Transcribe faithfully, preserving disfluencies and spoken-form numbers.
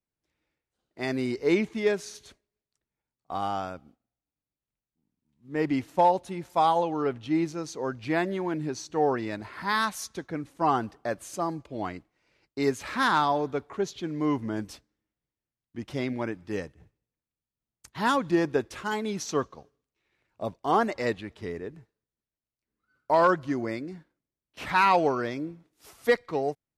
Any atheist, uh, maybe faulty follower of Jesus, or genuine historian has to confront at some point is how the Christian movement became what it did. How did the tiny circle of uneducated, arguing, cowering, fickle